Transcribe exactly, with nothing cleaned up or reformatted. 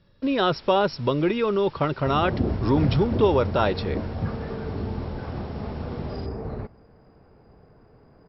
ની આસપાસ બંગડીઓનો ખણખણાટ રૂમઝૂમતો વર્તાય છે.